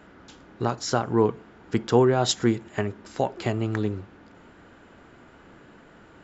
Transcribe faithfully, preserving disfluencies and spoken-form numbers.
Langsat Road Victoria Street and Fort Canning LINK